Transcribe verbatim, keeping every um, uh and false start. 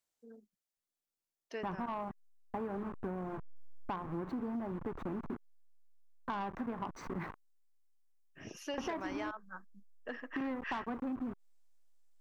嗯，对的。然后还有那个法国这边的一个甜品啊、呃，特别好吃。是什么样的？就是法国甜品，